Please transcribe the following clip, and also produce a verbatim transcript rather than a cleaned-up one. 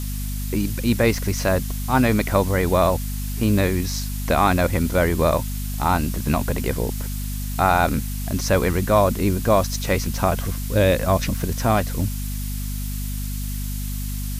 he, he basically said, I know Mikhail very well, he knows that I know him very well, and they're not going to give up. Um, and so in regard in regards to chasing title, uh, Arsenal for the title,